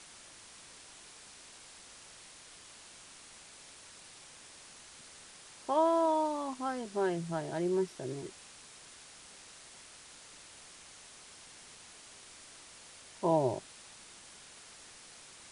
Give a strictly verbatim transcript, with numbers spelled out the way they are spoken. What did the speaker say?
ああ、はいはいはい、ありましたね。はあ。